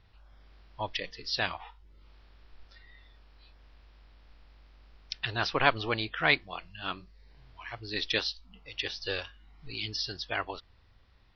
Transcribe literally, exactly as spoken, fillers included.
object itself. And that's what happens when you create one. Um, what happens is just, just uh, the instance variables